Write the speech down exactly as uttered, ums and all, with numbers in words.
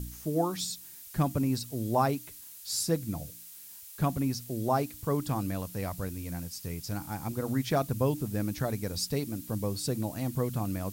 force companies like Signal, companies like Proton Mail if they operate in the United States. And I, I'm going to reach out to both of them and try to get a statement from both Signal and Proton Mail